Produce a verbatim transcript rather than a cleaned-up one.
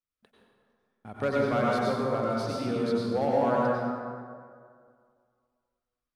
Uh, President Biden spoke about the C E Os of Walmart